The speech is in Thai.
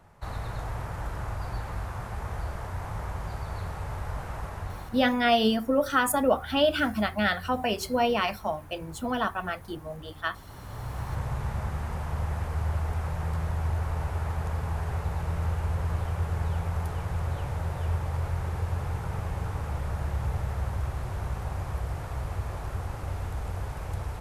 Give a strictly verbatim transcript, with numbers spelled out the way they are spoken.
ยังไงคุณลูกค้าสะดวกให้ทางพนักงานเข้าไปช่วยย้ายของเป็นช่วงเวลาประมาณกี่โมงดีคะ